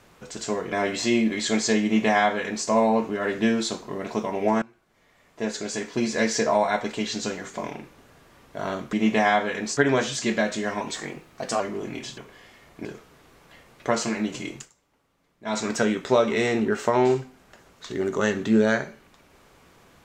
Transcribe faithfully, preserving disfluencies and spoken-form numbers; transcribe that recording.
a tutorial. Now you see it's going to say you need to have it installed. We already do, so we're going to click on the one. Then it's going to say please exit all applications on your phone. Um, you need to have it and pretty much just get back to your home screen. That's all you really need to do. Press on any key. Now it's going to tell you to plug in your phone. So you're going to go ahead and do that.